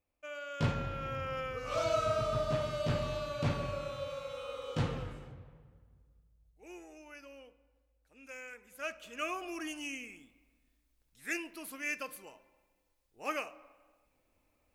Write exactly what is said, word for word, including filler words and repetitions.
沖縄森に毅然とそびえ立つは我が